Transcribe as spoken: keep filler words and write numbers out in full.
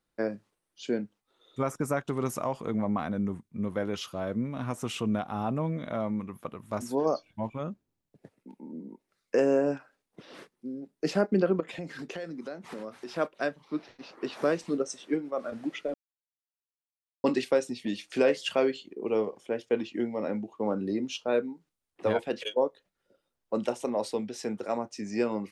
Äh, schön. Du hast gesagt, du würdest auch irgendwann mal eine no Novelle schreiben. Hast du schon eine Ahnung, ähm, was für eine Genre? Äh, ich habe mir darüber kein, keine Gedanken gemacht. Ich habe einfach wirklich, ich weiß nur, dass ich irgendwann ein Buch schreibe. Und ich weiß nicht wie. Ich, vielleicht schreibe ich, oder vielleicht werde ich irgendwann ein Buch über mein Leben schreiben. Darauf ja. hätte ich Bock. Und das dann auch so ein bisschen dramatisieren und